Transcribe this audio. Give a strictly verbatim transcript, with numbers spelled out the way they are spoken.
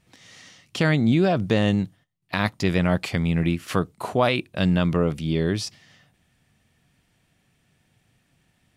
Karen, you have been active in our community for quite a number of years.